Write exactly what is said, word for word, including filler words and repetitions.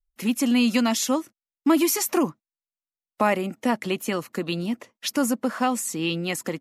Действительно ее нашел? Мою сестру?» Парень так летел в кабинет, что запыхался и несколько